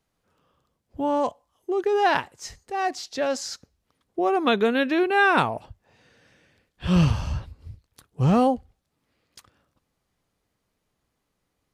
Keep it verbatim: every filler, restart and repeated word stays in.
Well, look at that. That's just... What am I going to do now? Well...